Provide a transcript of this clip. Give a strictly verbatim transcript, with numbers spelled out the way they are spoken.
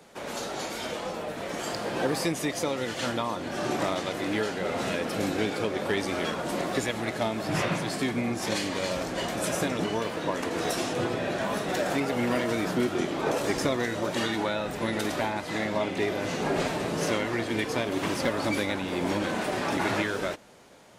Ever since the accelerator turned on, uh, like a year ago, uh, it's been really totally crazy here. Because everybody comes and sends their students, and uh, it's the center of the world for particles. Things have been running really smoothly. The accelerator is working really well, it's going really fast, we're getting a lot of data. So everybody's really excited. We can discover something any moment. You can hear about